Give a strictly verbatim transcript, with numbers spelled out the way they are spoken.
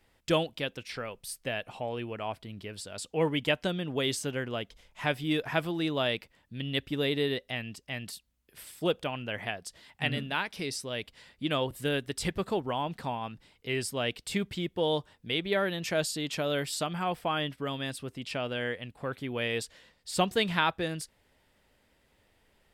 don't get the tropes that Hollywood often gives us, or we get them in ways that are like have you heavily like manipulated and and flipped on their heads. And mm-hmm. in that case, like, you know, the the typical rom-com is like two people maybe aren't interested in each other, somehow find romance with each other in quirky ways. Something happens.